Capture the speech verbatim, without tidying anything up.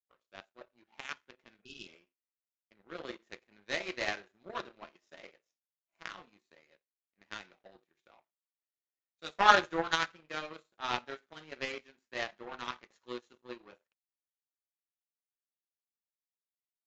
That's what you have to convey. And really, to convey that is more than what you say. It's how you say it and how you hold yourself. So as far as door knocking goes, uh, there's plenty of agents that door knock exclusively with